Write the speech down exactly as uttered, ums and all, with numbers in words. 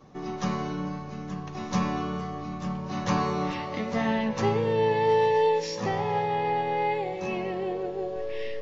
And I wish that